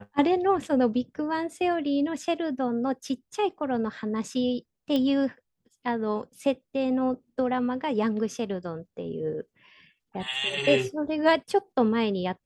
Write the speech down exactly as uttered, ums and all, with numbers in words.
あれのそのビッグバンセオリーのシェルドンのちっちゃい頃の話っていうあの設定のドラマがヤング・シェルドンっていうやつで、それがちょっと前にやっ